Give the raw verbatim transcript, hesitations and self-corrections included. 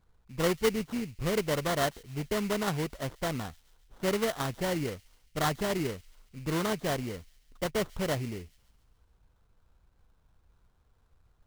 द्रौपदीची भर दरबारात विटंबना होत असताना सर्व आचार्य, प्राचार्य, द्रोणाचार्य तटस्थ राहिले.